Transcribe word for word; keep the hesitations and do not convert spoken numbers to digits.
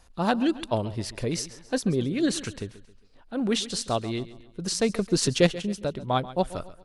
I had looked on his case as merely illustrative, and wished to study it for the sake of the suggestions that it might offer.